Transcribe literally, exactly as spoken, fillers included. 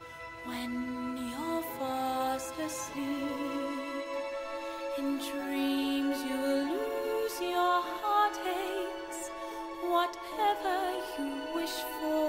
When you're fast asleep, in dreams you will lose your heartaches, whatever you wish for.